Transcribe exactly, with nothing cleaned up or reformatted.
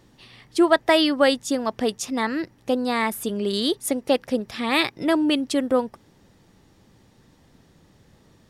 យុវតីវ័យជាងยี่สิบឆ្នាំកញ្ញាសៀងលីសង្កេតឃើញថានៅមានជនរង